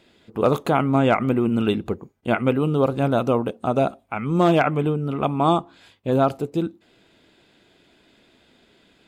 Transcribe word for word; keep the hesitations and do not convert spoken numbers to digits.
അതൊക്കെ അമ്മ യഅമലൂൻ എന്നുള്ളതിൽ പെട്ടു. യഅമലൂൻ എന്ന് പറഞ്ഞാൽ അതവിടെ അത് അമ്മ യഅമലൂൻ എന്നുള്ള മാ യഥാർത്ഥത്തിൽ